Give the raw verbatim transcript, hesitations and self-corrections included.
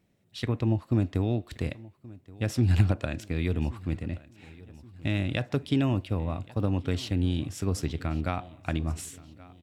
仕事も含めて多くて、休みがなかったんですけど、夜も含めてね。えー、やっと昨日、今日は子供と一緒に過ごす時間があります。